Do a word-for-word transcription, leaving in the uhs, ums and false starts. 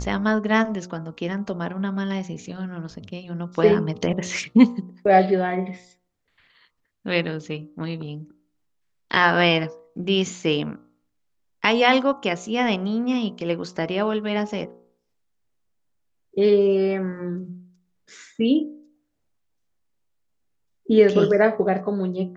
sean más grandes, cuando quieran tomar una mala decisión o no sé qué, y uno pueda Sí, meterse. puede ayudarles. Pero sí, muy bien. A ver, dice, ¿hay algo que hacía de niña y que le gustaría volver a hacer? Em, sí, y es ¿Qué? volver a jugar con muñecas.